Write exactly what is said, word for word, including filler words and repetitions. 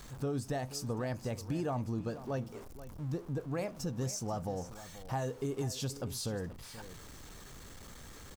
those decks, the ramp decks, beat on blue, but like the, the ramp to this level has is just absurd.